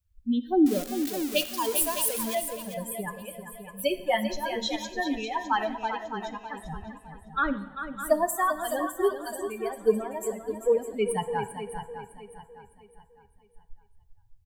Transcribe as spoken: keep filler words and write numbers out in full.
निहंग हे खालसा सैन्याचे सदस्य आहेत जे त्यांच्या विशिष्ट निळ्या पारंपरिक पोशाखासाठी आणि सहसा अलंकृत असलेल्या दुमालासाठी ओळखले जातात.